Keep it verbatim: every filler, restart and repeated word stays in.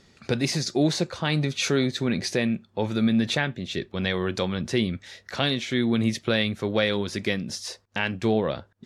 But this is also kind of true to an extent of them in the Championship when they were a dominant team. Kind of true when he's playing for Wales against Andorra.